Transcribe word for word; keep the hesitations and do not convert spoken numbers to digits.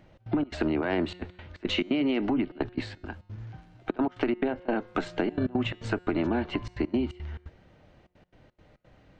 Мы не сомневаемся, сочинение будет написано, потому что ребята постоянно учатся понимать и ценить